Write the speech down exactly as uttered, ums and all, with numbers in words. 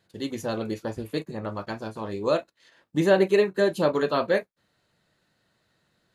Jadi bisa lebih spesifik dengan menambahkan sensor reward, bisa dikirim ke Jabodetabek